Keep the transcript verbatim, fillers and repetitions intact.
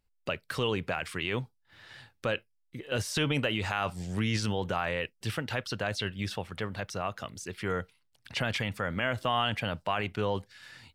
like clearly bad for you. But assuming that you have reasonable diet, different types of diets are useful for different types of outcomes. If you're trying to train for a marathon and trying to bodybuild,